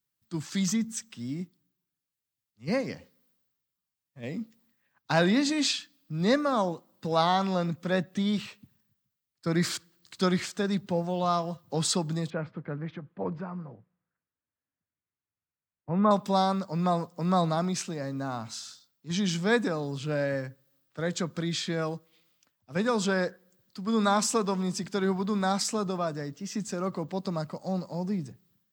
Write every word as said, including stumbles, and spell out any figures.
tu fyzicky nie je. Hej? Ale Ježiš nemal plán len pre tých, ktorí, ktorých vtedy povolal osobne častokrát. Vieš čo, poď za mnou. On mal plán, on mal, on mal na mysli aj nás. Ježiš vedel, že prečo prišiel a vedel, že tu budú následovníci, ktorí ho budú následovať aj tisíce rokov potom, ako on odíde.